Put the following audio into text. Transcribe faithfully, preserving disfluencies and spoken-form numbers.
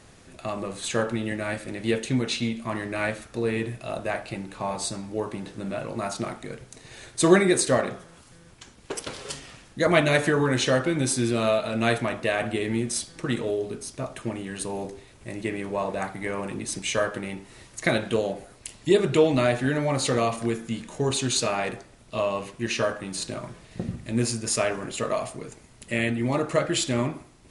um, of sharpening your knife, and if you have too much heat on your knife blade, uh, that can cause some warping to the metal, and that's not good. So we're going to get started. Got my knife here we're going to sharpen. This is a, a knife my dad gave me. It's pretty old. It's about twenty years old, and he gave me a while back ago, and it needs some sharpening. It's kind of dull. If you have a dull knife, you're going to want to start off with the coarser side of your sharpening stone. And this is the side we're going to start off with. And you want to prep your stone.